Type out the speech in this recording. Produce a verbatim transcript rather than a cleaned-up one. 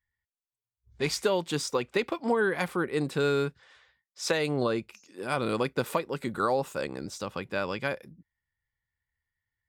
They still just, like, they put more effort into saying, like, I don't know, like, the fight like a girl thing and stuff like that. Like, I...